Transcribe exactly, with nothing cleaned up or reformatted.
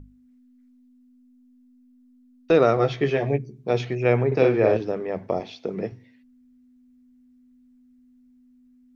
Sei lá, eu acho que já é muito, acho que já é muita viagem da minha parte também.